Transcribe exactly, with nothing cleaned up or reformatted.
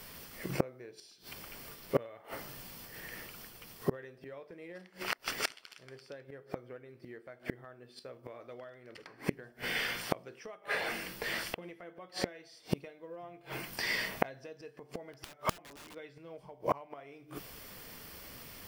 plug this uh, right into your alternator, and this side here plugs right into your factory harness of uh, the wiring of the computer of the truck. twenty-five bucks, guys. You can't go wrong. At Z Z performance dot com, I'll let you guys know how, how my ink